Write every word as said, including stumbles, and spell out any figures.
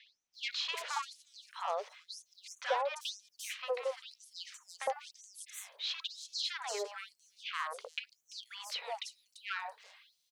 She called, started fingers, she was chilling in the hand, leaned her arm.